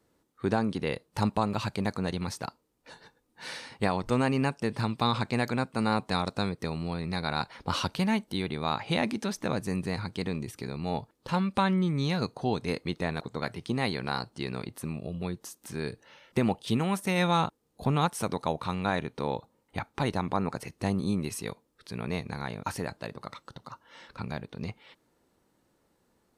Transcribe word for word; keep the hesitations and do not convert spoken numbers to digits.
普段着で短パンが履けなくなりました。いや、大人になって短パン履けなくなったなって改めて思いながら、まあ、履けないっていうよりは、部屋着としては全然履けるんですけども、短パンに似合うコーデみたいなことができないよなっていうのをいつも思いつつ、でも機能性は、この暑さとかを考えると、やっぱり短パンの方が絶対にいいんですよ。普通のね、長い汗だったりとかかくとか考えるとね。